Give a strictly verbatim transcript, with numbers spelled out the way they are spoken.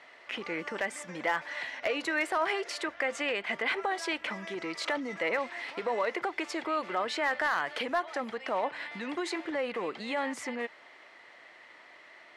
귀를 돌았습니다. A조에서 H조까지 다들 한 번씩 경기를 치렀는데요. 이번 월드컵 개최국 러시아가 개막전부터 눈부신 플레이로 이 연승을